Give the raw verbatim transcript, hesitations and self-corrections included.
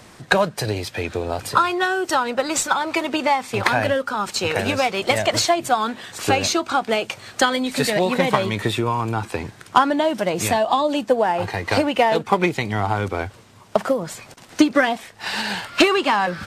God to these people, Lottie. I know, darling, but listen, I'm going to be there for you. Okay. I'm going to look after you. Okay, Are you ready? Let's yeah, get the shades on, face your public. Darling, you can Just do it. Just walk in front of me because you are nothing. I'm a nobody, yeah. so I'll lead the way. Okay, go. Here we go. They'll probably think you're a hobo. Of course. Deep breath. Here we go.